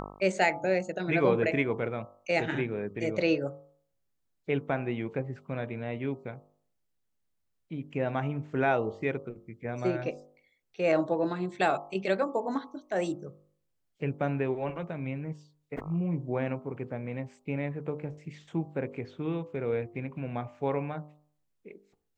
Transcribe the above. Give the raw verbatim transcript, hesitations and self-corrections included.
Exacto, ese también lo Digo, de compré. trigo, perdón. Eh, De Ajá, trigo, de de trigo. trigo. El pan de yuca sí es con harina de yuca y queda más inflado, ¿cierto? Que queda Sí, que más... queda un poco más inflado. Y creo que un poco más tostadito. El pan de bono también es, es muy bueno porque también es, tiene ese toque así súper quesudo, pero es- tiene como más forma. eh,